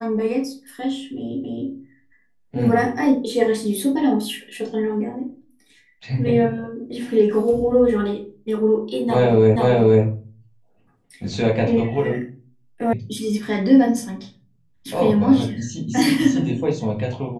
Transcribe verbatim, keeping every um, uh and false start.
un baguette fraîche, mais, mais, mais Hmm. voilà. Ah, et j'ai racheté du sopalin aussi, je, je suis en train de le regarder. Mais euh, j'ai pris les gros rouleaux, genre les, les rouleaux Ouais, énormes, ouais, ouais, énormes. ouais. Ceux à quatre Et euros, là. euh, ouais, je les ai pris à deux vingt-cinq. J'ai pris Oh, les moins pas mal. chers. Ici, ici, ici, des fois, ils sont à quatre euros.